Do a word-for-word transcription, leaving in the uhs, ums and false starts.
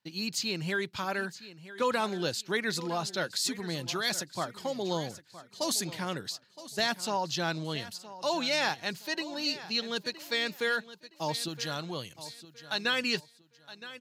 The E T and Harry Potter, go down the list. Raiders of the Lost Ark, Superman, Jurassic Park, Home Alone, Close Encounters. That's all John Williams. Oh, yeah, and fittingly, the Olympic fanfare, also John Williams. A ninetieth...